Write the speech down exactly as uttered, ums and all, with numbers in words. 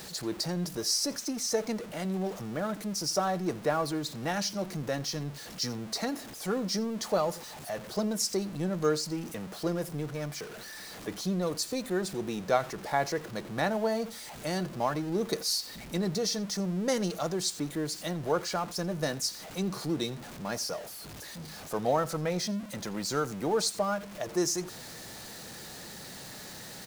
to attend the sixty-second Annual American Society of Dowsers National Convention June tenth through June twelfth at Plymouth State University in Plymouth, New Hampshire. The keynote speakers will be Doctor Patrick McManaway and Marty Lucas, in addition to many other speakers and workshops and events, including myself. For more information and to reserve your spot at this